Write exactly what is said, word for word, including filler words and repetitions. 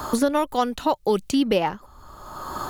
জনৰ কণ্ঠ অতি বেয়া